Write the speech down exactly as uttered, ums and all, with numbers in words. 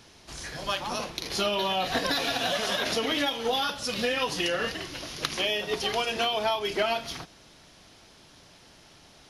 Oh my God. So, uh, so we have lots of nails here, and if you want to know how we got